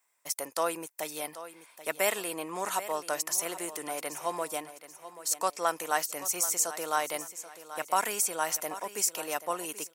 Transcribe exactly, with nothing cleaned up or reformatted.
toimittajien ja Berliinin murhapoltoista selviytyneiden homojen, skotlantilaisten sissisotilaiden ja pariisilaisten opiskelijapoliitikkojen